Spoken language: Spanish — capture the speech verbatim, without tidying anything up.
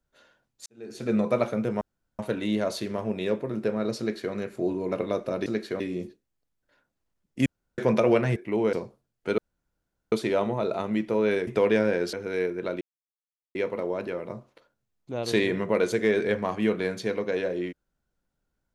Se le, se le nota a la gente más, más feliz, así, más unido por el tema de la selección y el fútbol, la relatar y selección y, y de contar buenas y clubes. Pero si vamos al ámbito de historia de, de, de la Liga Paraguaya, ¿verdad? Claro, Sí, sí. me parece que es más violencia lo que hay ahí.